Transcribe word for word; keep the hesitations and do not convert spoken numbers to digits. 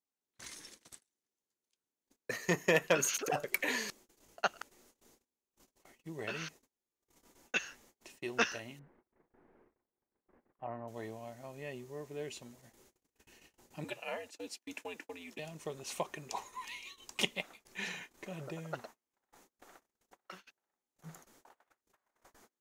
I'm stuck. Are you ready to feel the pain? I don't know where you are. Oh yeah, you were over there somewhere. I'm gonna Ironside speed twenty twenty you down from this fucking doorway. Okay. God damn.